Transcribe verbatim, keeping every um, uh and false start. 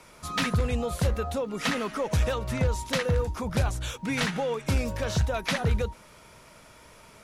スピードに乗せて飛ぶ火の粉 エルティーエス テレを焦がす B ボーイ引火した明かりが